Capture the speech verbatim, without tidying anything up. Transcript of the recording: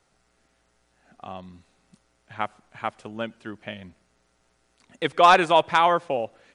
um, have, have to limp through pain. If God is all-powerful,